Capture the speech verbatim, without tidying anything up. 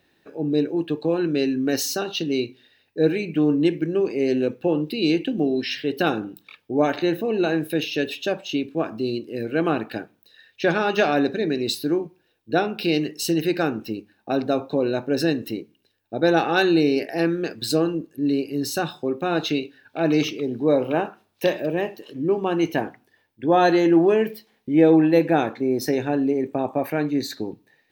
u mill-qut ukoll mill-messaġġ li rridu nibnu il-pontijiet u mhux ħitan, waqt li l-folla infexxet f'ċabċib waqt din ir-remarka. Xi ħaġa għall-Prim Ministru dan kien sinifikanti għal dawk kollha preżenti. Qabel qal li hemm bżonn li insaħħu l-paċi għaliex il-gwerra teqret l-umanità dwar il-wirt jew l-legat li se jħalli l-Papa Franġisku.